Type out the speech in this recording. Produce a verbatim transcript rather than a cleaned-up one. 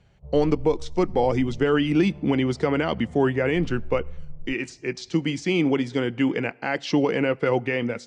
on the books football. He was very elite when he was coming out before he got injured, but it's it's to be seen what he's going to do in an actual N F L game that's